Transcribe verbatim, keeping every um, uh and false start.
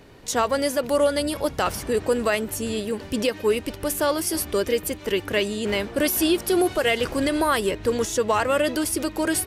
Чавани заборонені Отавською конвенцією, під якою підписалося сто тридцять три країни. Росії в цьому переліку немає, тому що варвари досі використовують